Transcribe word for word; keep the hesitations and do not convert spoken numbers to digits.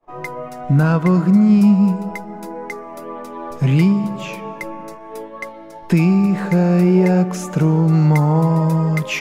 на вогні річ, тиха, як струмочок.